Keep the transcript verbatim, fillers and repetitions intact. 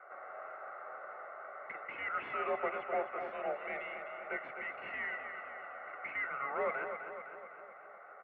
Computer set up, I just bought this little mini X B Q computer to run it.